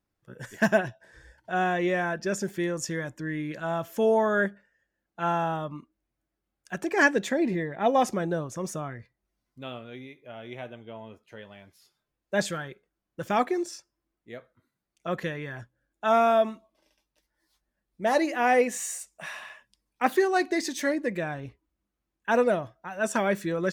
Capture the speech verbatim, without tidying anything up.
But yeah. uh, yeah, Justin Fields here at three. Uh, four, um, I think I had the trade here. I lost my notes. I'm sorry. No, no, you, uh, you had them going with Trey Lance. That's right. The Falcons? Yep. Okay, yeah. Um, Matty Ice, I feel like they should trade the guy. I don't know. I, that's how I feel. Unless